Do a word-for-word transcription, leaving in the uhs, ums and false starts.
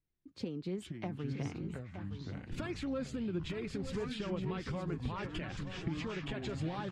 changes, changes everything. everything. Thanks for listening to the Jason Smith Show with Mike Harmon podcast. Be sure to catch us live